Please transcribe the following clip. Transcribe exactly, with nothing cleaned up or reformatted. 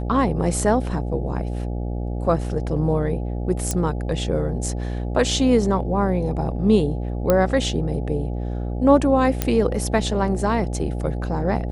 I myself have a wife," quoth little Maury with smug assurance, "but she is not worrying about me, wherever she may be, nor do I feel especial anxiety for Clarette.